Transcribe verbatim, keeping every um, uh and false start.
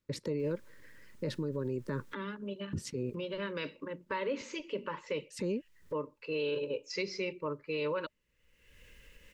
exterior es muy bonita. Ah, mira, sí. Mira, me, me parece que pasé. ¿Sí? Porque, sí, sí, porque, bueno,